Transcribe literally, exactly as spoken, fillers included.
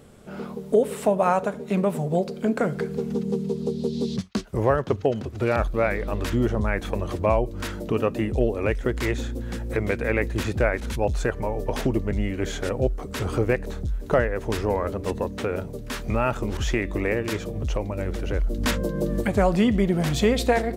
Of van water in bijvoorbeeld een keuken. Een warmtepomp draagt bij aan de duurzaamheid van een gebouw doordat die all-electric is. En met elektriciteit, wat zeg maar op een goede manier is opgewekt, kan je ervoor zorgen dat dat uh, nagenoeg circulair is, om het zo maar even te zeggen. Met L G bieden we een zeer sterk